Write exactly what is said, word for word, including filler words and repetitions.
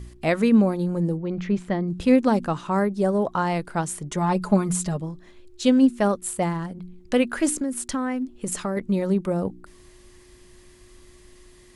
Every morning when the wintry sun peered like a hard yellow eye across the dry corn stubble, Jimmy felt sad, but at Christmas time his heart nearly broke.